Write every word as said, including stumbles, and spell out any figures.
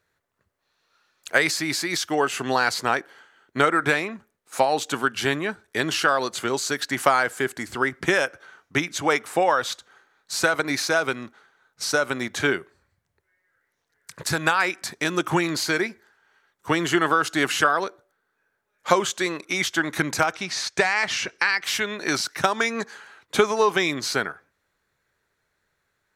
A C C scores from last night. Notre Dame falls to Virginia in Charlottesville, sixty-five fifty-three. Pitt beats Wake Forest, seventy-seven seventy-two. Tonight in the Queen City, Queen's University of Charlotte hosting Eastern Kentucky. Stash action is coming to the Levine Center.